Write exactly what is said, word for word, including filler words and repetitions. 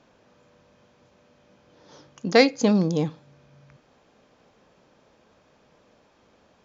дайте мне